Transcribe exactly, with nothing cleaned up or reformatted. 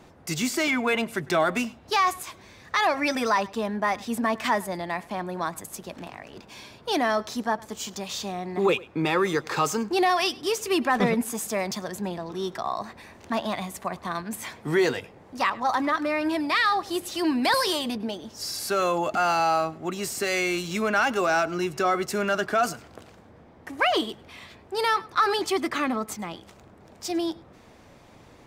Did you say you're waiting for Darby? Yes. I don't really like him, but he's my cousin and our family wants us to get married. You know, keep up the tradition. Wait, marry your cousin? You know, it used to be brother and sister until it was made illegal. My aunt has four thumbs. Really? Yeah, well, I'm not marrying him now. He's humiliated me. So, uh, what do you say you and I go out and leave Darby to another cousin? Great. You know, I'll meet you at the carnival tonight. Jimmy,